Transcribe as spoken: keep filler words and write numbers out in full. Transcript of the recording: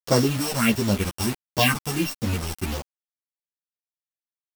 കലിംഗ രാജനഗരത്തിൽ പാർത്തലീസ് എന്ന വീട്ടിൽ